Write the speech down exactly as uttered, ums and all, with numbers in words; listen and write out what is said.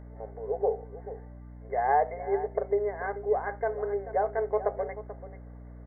memburuku. Jadi sepertinya aku akan meninggalkan kota bonek